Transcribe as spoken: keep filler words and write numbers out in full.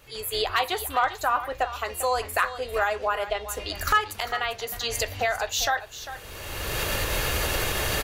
Easy. I just marked off with a pencil exactly where I wanted them to be cut, and then I just used a pair of sharp